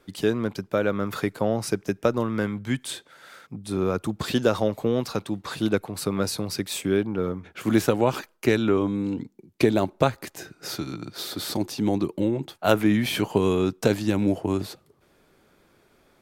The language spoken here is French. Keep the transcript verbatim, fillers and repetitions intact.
week-end, mais peut-être pas à la même fréquence et peut-être pas dans le même but. De, à tout prix de la rencontre, à tout prix de la consommation sexuelle. Je voulais savoir quel, euh, quel impact ce, ce sentiment de honte avait eu sur euh, ta vie amoureuse.